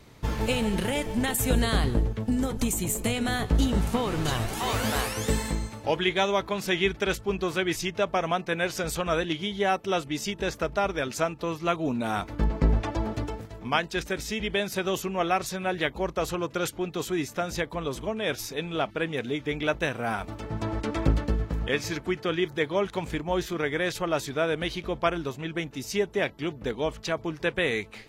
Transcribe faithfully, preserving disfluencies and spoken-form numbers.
En Red Nacional, Notisistema informa. Obligado a conseguir tres puntos de visita para mantenerse en zona de liguilla, Atlas visita esta tarde al Santos Laguna. Manchester City vence dos uno al Arsenal y acorta solo tres puntos su distancia con los Gunners en la Premier League de Inglaterra. El circuito Live de Golf confirmó hoy su regreso a la Ciudad de México para el dos mil veintisiete a Club de Golf Chapultepec.